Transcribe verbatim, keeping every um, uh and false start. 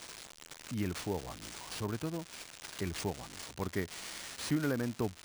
y el fuego amigo. Sobre todo, el fuego amigo. Porque si un elemento